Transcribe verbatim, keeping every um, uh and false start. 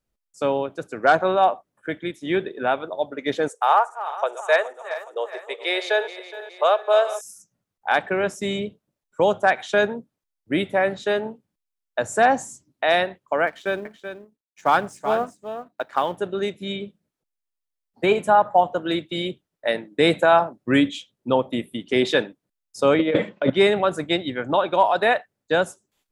So just to rattle out quickly to you, the eleven obligations are consent, notification, purpose, accuracy, protection, retention, assess and correction, transfer, accountability, data portability, and data breach notification. So you, again, once again, if you've not got all that, just